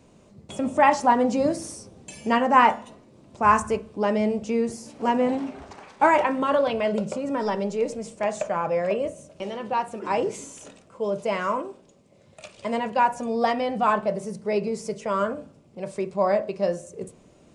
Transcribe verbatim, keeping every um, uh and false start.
Some fresh lemon juice. None of that plastic lemon juice, lemon. All right, I'm muddling my lychees, my lemon juice, my fresh strawberries. And then I've got some ice, cool it down. And then I've got some lemon vodka. This is Grey Goose Citron. I'm gonna free pour it because it's